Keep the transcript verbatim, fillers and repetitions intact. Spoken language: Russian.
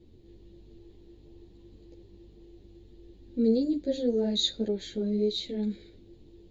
мне не пожелаешь хорошего вечера